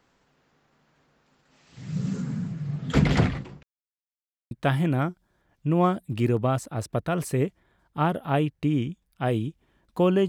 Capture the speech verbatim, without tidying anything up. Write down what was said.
ᱛᱟᱦᱮᱱᱟ ᱾ ᱱᱚᱣᱟ ᱜᱤᱨᱟᱹᱵᱟᱥ ᱦᱟᱥᱯᱟᱛᱟᱞ ᱥᱮ ᱟᱨ ᱟᱭ ᱴᱤ ᱟᱭ ᱠᱚᱞᱮᱡᱽ